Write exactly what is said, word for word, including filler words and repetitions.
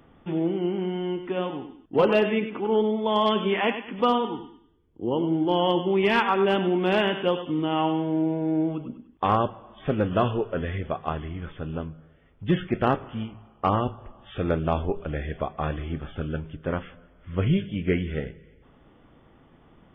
منكر ولذكر الله أكبر والله يعلم ما تصنعون। आप सल्लल्लाहु अलैहि व आलिहि वसल्लम जिस किताब की आप सल्लल्लाहु अलैहि व आलिहि वसल्लम की तरफ वही की गई है